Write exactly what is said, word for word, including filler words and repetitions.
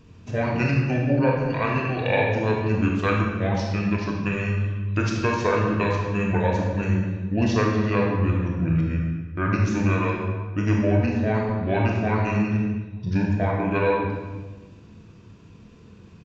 Font यानी टोपो graphic आएंगे तो आप जो है अपनी वेबसाइट के फॉन्ट्स चेंज कर सकते हैं, टेक्स्ट का साइज घटा सकते हैं, बढ़ा सकते हैं, वही सारी चीज़ें आपको देखने को मिलेंगी। हेडिंग्स वगैरह देखिए, बॉडी फॉन्ट बॉडी फॉन्ट यानी जो फॉन्ट वगैरह